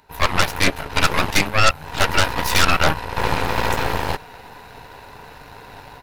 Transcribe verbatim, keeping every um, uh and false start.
de forma estricta pero continua la transmisión oral.